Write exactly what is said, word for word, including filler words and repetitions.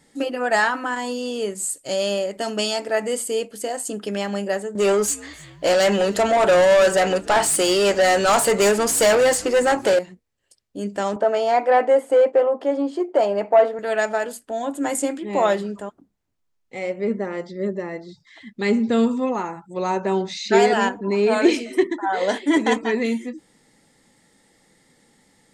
melhorar, mas é, também agradecer por ser assim, porque minha mãe, graças a Deus, ela é muito amorosa, é muito parceira. Nossa, é Deus no céu e as filhas na terra. Então, também é agradecer pelo que a gente tem, né? Pode melhorar vários pontos, mas sempre pode. É, Então, é verdade, verdade. Mas então eu vou lá, vou lá dar um vai cheiro lá, outra hora a nele gente se fala. e depois a gente se